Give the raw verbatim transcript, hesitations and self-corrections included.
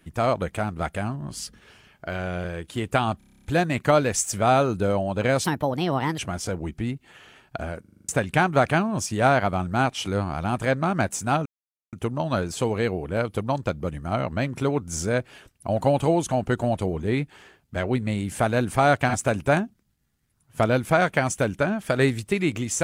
de camp de vacances, euh, qui est en pleine école estivale de on dresse un poney orange. Je pensais à Whippy. Euh, c'était le camp de vacances hier avant le match, là, à l'entraînement matinal. Tout le monde a le sourire aux lèvres, tout le monde était de bonne humeur. Même Claude disait on contrôle ce qu'on peut contrôler. Ben oui, mais il fallait le faire quand c'était le temps. Il fallait le faire quand c'était le temps. Il fallait éviter les glissades.